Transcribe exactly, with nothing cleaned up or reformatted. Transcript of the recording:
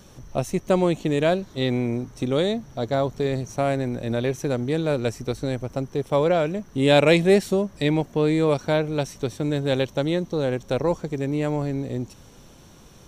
Así estamos en general en Chiloé. Acá ustedes saben, en, en Alerce también la, la situación es bastante favorable, y a raíz de eso hemos podido bajar las situaciones de alertamiento, de alerta roja que teníamos en, en